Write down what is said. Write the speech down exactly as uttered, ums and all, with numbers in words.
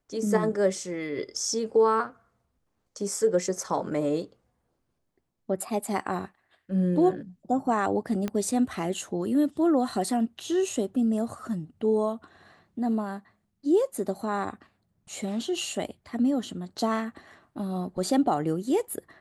第三嗯，个是西瓜，第四个是草莓。我猜猜啊，菠萝嗯，的话，我肯定会先排除，因为菠萝好像汁水并没有很多。那么椰子的话，全是水，它没有什么渣。嗯、我先保留椰子。